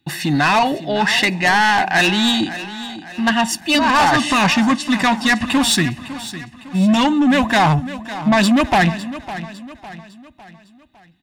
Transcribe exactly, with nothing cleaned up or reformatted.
no final, final ou chegar, chegar ali, ali na raspinha do tacho. do tacho. E vou te explicar o que é porque eu sei. Não no meu carro, mas o meu pai.